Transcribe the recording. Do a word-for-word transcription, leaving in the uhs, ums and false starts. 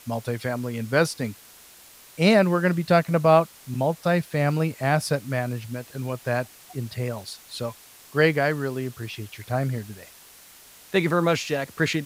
multifamily investing. And we're going to be talking about multifamily asset management and what that entails. So, Greg, I really appreciate your time here today. Thank you very much, Jack. Appreciate